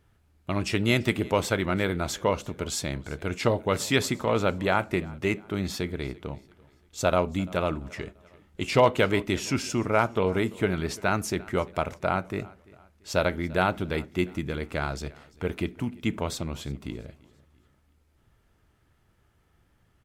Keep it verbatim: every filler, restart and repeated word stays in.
Ma non c'è niente che possa rimanere nascosto per sempre, perciò qualsiasi cosa abbiate detto in segreto sarà udita alla luce, e ciò che avete sussurrato all'orecchio nelle stanze più appartate sarà gridato dai tetti delle case, perché tutti possano sentire.